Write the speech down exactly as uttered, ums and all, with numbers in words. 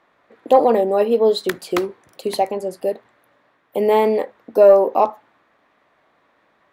don't want to annoy people, just do two. Two seconds is good. And then go up